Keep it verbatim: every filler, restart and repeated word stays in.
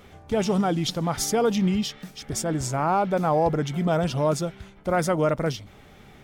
que a jornalista Marcela Diniz, especializada na obra de Guimarães Rosa, traz agora para a gente.